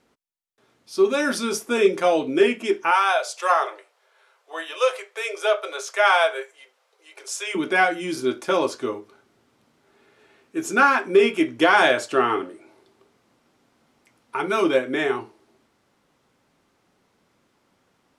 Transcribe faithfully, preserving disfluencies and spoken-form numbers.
So there's this thing called naked eye astronomy, where you look at things up in the sky that you, you can see without using a telescope. It's not naked guy astronomy. I know that now.